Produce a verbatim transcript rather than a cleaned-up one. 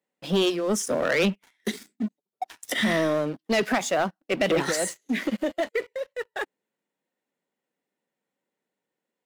hear your story. um, no pressure. It better yes. be good.